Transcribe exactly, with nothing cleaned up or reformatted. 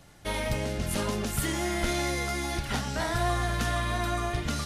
从此他们